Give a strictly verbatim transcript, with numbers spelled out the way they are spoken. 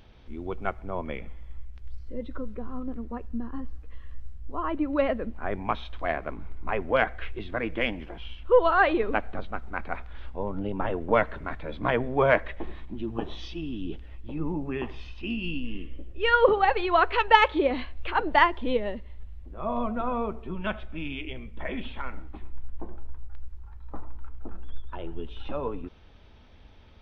You would not know me. Surgical gown and a white mask. Why do you wear them? I must wear them. My work is very dangerous. Who are you? That does not matter. Only my work matters. My work. You will see. You will see. You, whoever you are, come back here. Come back here. No, no, do not be impatient. I will show you.